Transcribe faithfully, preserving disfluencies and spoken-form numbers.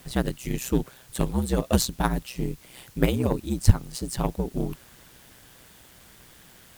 下的局数总共只有二十八局，没有一场是超过五。